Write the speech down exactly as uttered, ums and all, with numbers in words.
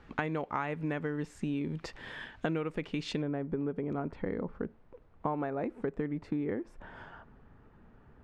I know I've never received a notification, and I've been living in Ontario for all my life, for thirty-two years.